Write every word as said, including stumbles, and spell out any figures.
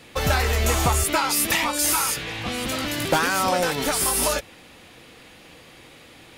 Bounce.